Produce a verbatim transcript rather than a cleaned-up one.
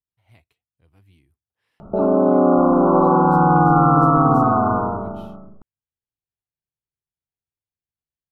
heck of a view. That view, of course, was a massive conspiracy, which